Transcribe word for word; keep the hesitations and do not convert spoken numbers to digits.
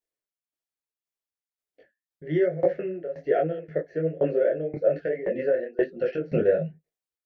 Wir hoffen, dass die anderen Fraktionen unsere Änderungsanträge in dieser Hinsicht unterstützen werden.